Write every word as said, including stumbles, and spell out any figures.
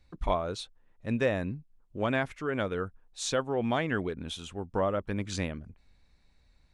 Pause. And then, one after another, several minor witnesses were brought up and examined.